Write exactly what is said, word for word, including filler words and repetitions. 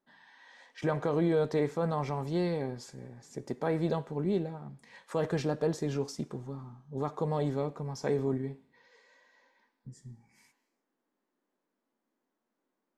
Je l'ai encore eu au téléphone en janvier, euh, c'est- c'était pas évident pour lui, là. Faudrait que je l'appelle ces jours-ci pour voir, voir comment il va, comment ça a évolué.